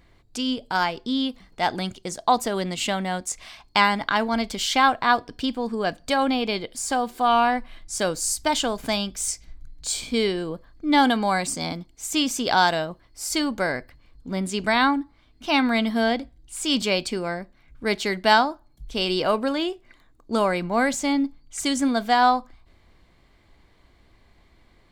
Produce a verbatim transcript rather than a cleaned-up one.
D I E. That link is also in the show notes. And I wanted to shout out the people who have donated so far. So special thanks to Nona Morrison, Cece Otto, Sue Burke, Lindsey Brown, Cameron Hood, C J Tour, Richard Bell, Katie Oberly, Lori Morrison, Susan Lavelle,